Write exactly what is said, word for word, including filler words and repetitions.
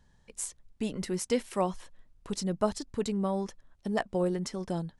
It's beaten to a stiff froth, put in a buttered pudding mould and let boil until done.